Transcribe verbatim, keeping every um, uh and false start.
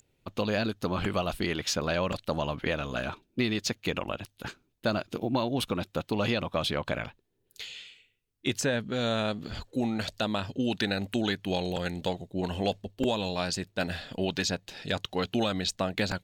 Mutta oli älyttömän hyvällä fiiliksellä ja odottavalla mielellä ja niin itsekin olen, että tänä, mä uskon, että tulee hieno kausi Jokerille. Itse kun tämä uutinen tuli tuolloin toukokuun loppupuolella ja sitten uutiset jatkoi tulemistaan kesä,